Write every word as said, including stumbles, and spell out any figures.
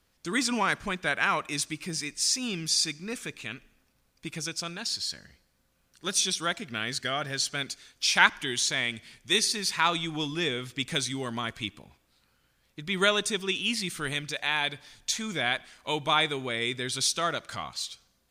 The reason why I point that out is because it seems significant because it's unnecessary. Let's just recognize God has spent chapters saying, this is how you will live because you are my people. It'd be relatively easy for him to add to that, oh, by the way, there's a startup cost.